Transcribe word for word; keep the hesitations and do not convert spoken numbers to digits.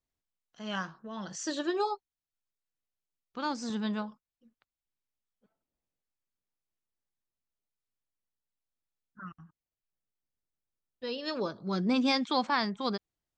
哎呀，忘了，四十分钟，不到四十分钟。对，因为我我那天做饭做的。